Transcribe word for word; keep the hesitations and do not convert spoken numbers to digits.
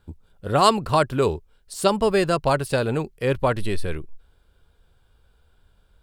రామ్ ఘాట్లో సంపవేద పాఠశాలను ఏర్పాటు చేశారు.